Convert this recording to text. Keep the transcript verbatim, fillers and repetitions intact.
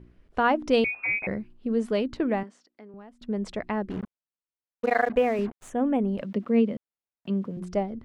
Five days later, he was laid to rest in Westminster Abbey, where are buried so many of the greatest of England's dead.